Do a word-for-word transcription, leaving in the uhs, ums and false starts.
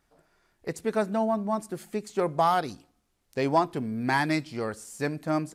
It's because no one wants to fix your body. They want to manage your symptoms